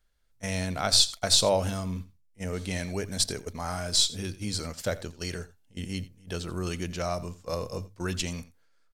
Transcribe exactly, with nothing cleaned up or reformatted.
And I, I saw him, you know, again, witnessed it with my eyes. He's an effective leader. He, he does a really good job of, of, of bridging